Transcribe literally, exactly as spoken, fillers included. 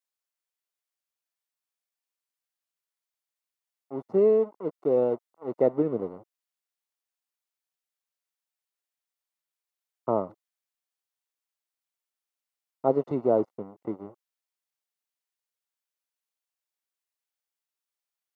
उसे एक अ, कैडबरी मिलेगा। हाँ। अच्छा ठीक है, आइसक्रीम ठीक है।